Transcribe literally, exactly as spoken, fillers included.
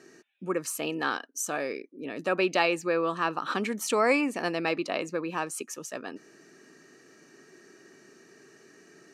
would have seen that. So, you know, there'll be days where we'll have one hundred stories and then there may be days where we have six or seven.